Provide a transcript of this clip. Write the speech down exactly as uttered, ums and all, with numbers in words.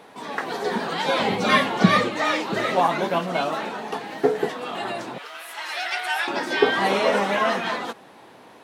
哇！唔好咁啦，係啊係啊。